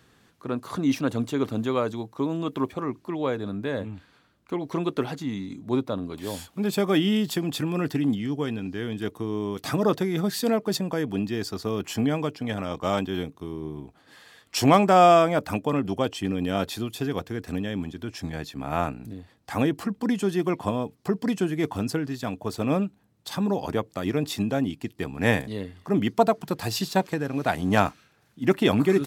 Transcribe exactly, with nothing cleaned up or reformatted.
그런 큰 이슈나 정책을 던져가지고 그런 것들로 표를 끌고 와야 되는데 음. 결국 그런 것들을 하지 못했다는 거죠. 그런데 제가 이 지금 질문을 드린 이유가 있는데요. 이제 그 당을 어떻게 혁신할 것인가의 문제에 있어서 중요한 것 중에 하나가 이제 그 중앙당의 당권을 누가 쥐느냐, 지도체제가 어떻게 되느냐의 문제도 중요하지만 네. 당의 풀뿌리 조직을 풀뿌리 조직이 건설되지 않고서는 참으로 어렵다 이런 진단이 있기 때문에 예. 그럼 밑바닥부터 다시 시작해야 되는 것 아니냐 이렇게 연결이 그